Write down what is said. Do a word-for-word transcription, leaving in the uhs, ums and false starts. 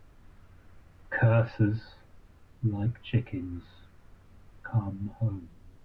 Curses like chickens come home.